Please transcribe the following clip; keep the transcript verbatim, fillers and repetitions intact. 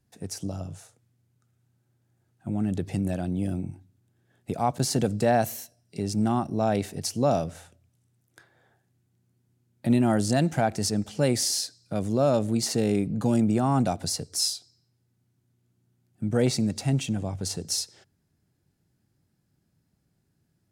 it's love. I wanted to pin that on Jung. The opposite of death is not life, it's love. And in our Zen practice, in place of love, we say going beyond opposites, embracing the tension of opposites.